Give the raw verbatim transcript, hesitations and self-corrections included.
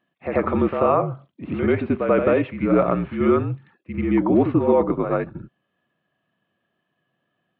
Herr Kommissar, ich möchte zwei Beispiele anführen, die mir große Sorge bereiten.